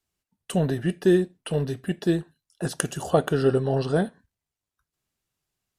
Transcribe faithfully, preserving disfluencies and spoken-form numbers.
Ton député, ton député, est-ce que tu crois que je le mangerai?